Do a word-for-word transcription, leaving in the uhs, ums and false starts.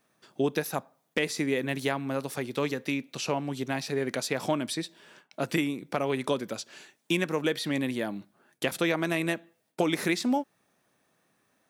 ούτε θα πέσει η ενέργειά μου μετά το φαγητό, γιατί το σώμα μου γυρνάει σε διαδικασία χώνεψης, δηλαδή παραγωγικότητας. Είναι προβλέψιμη η ενέργειά μου. Και αυτό για μένα είναι πολύ χρήσιμο.